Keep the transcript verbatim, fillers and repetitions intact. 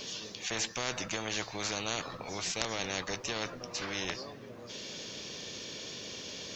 Fespad igamije kuzana ubusabane hagati y'abatuye